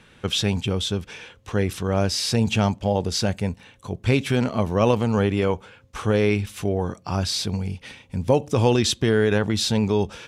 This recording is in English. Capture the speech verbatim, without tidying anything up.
of Saint Joseph, pray for us. Saint John Paul the Second, co-patron of Relevant Radio, pray for us. And we invoke the Holy Spirit every single